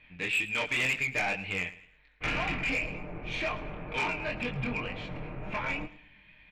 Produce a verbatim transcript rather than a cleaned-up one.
There should not be anything bad in here. Okay, so, on the to-do list, find...